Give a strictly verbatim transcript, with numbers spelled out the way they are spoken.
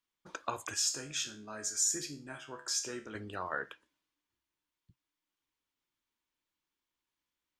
North of the station lies a City Network stabling yard.